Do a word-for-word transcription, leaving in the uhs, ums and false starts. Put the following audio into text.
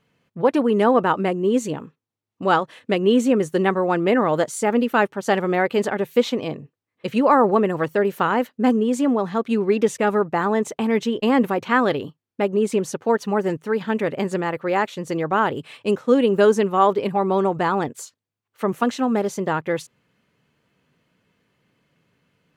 What do we know about magnesium? Well, magnesium is the number one mineral that seventy-five percent of Americans are deficient in. If you are a woman over thirty-five, magnesium will help you rediscover balance, energy, and vitality. Magnesium supports more than three hundred enzymatic reactions in your body, including those involved in hormonal balance. From functional medicine doctors